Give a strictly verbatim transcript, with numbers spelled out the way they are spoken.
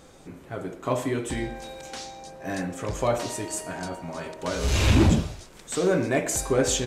have a coffee or two, and from five to six I have my biology teacher. So the next question